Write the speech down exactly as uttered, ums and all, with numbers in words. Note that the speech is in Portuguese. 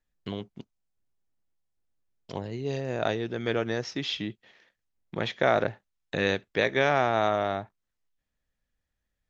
Não, aí é, aí é melhor nem assistir. Mas, cara, é, pega.